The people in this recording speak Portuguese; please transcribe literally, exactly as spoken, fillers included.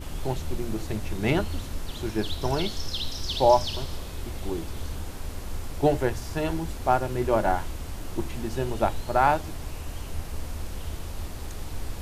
construindo sentimentos, sugestões, formas e coisas. Conversemos para melhorar. Utilizemos a frase